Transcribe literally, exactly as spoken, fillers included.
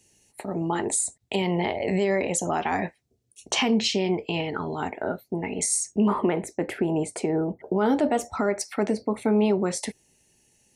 for months, and there is a lot of tension and a lot of nice moments between these two. One of the best parts for this book for me was to